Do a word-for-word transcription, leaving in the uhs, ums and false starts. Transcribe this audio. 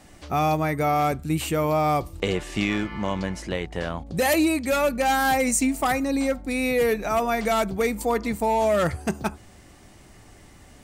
Oh my god, please show up. A few moments later. There you go, guys. He finally appeared. Oh my god, wave forty-four.